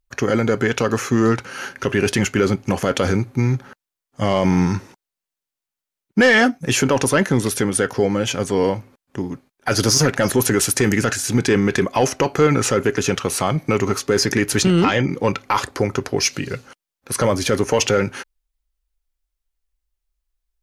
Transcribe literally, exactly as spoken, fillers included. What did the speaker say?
aktuell in der Beta gefühlt. Ich glaube, die richtigen Spieler sind noch weiter hinten. Ähm, nee, ich finde auch das Ranking-System ist sehr komisch. Also, du, also das ist halt ein ganz lustiges System. Wie gesagt, das mit dem, mit dem Aufdoppeln ist halt wirklich interessant. Ne? Du kriegst basically zwischen mhm. ein und acht Punkte pro Spiel. Das kann man sich also vorstellen.